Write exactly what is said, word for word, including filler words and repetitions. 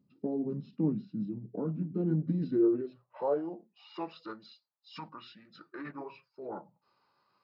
following Stoicism, argued that in these areas higher substance supersedes eidos form.